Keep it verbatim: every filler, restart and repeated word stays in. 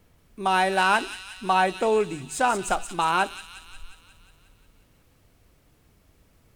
賣懶賣到年三十晚。